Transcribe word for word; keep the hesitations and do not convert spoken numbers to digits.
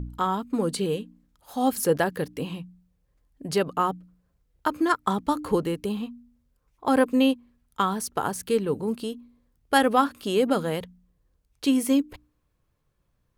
آپ مجھے خوفزدہ کرتے ہیں جب آپ اپنا آپا کھو دیتے ہیں اور اپنے آس پاس کے لوگوں کی پرواہ کیے بغیر چیزیں